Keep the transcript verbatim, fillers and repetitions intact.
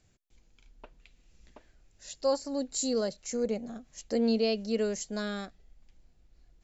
что случилось чурина что не реагируешь на